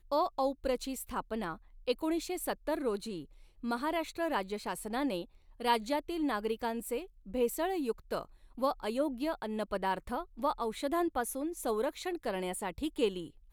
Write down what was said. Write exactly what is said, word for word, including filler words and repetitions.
अऔप्रची स्थापना एकोणीसशे सत्तर रोजी महाराष्ट्र राज्य शासनाने राज्यातील नागरिकांचे भेसळयुक्त व अयोग्य अन्नपदार्थ व औषधांपासून संरक्षण करण्यासाठी केली.